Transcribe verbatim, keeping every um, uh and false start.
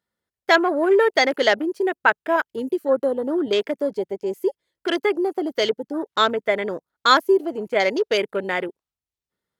తమ ఊళ్ళో తనకు లభించిన పక్కా ఇంటి ఫోటోలను లేఖతో జతచేసి, కృతజ్ఞతలు తెలుపుతూ ఆమె తనను ఆశీర్వదించారని పేర్కొన్నారు.